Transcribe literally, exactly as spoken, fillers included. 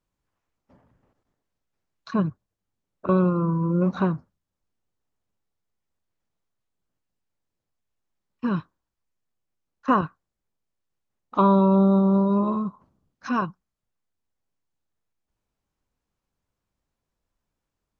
ค่ะอ๋อค่ะค่ะค่ะอ๋อค่ะ